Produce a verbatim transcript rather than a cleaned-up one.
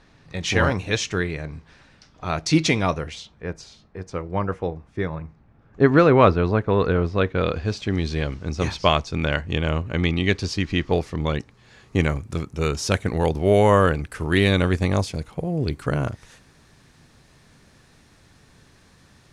and sharing right. history and uh, teaching others. It's it's a wonderful feeling. It really was. It was like a it was like a history museum in some yes. spots in there. You know, I mean, you get to see people from like, you know, the the Second World War and Korea and everything else. You're like, holy crap.